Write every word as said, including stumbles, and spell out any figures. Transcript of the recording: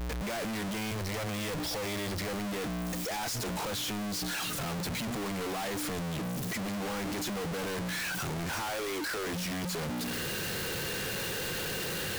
gotten your game, if you haven't yet played it, if you haven't yet asked the questions um, to people in your life and people you want to get to know better, um, we highly encourage you to